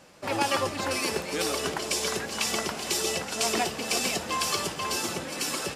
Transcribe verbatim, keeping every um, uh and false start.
Che vale proprio sul libro.